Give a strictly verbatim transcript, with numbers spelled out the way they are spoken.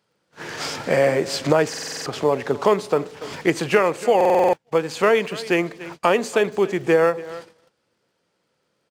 Uh, it's nice cosmological constant. It's a general form, but it's very interesting. Einstein put it there.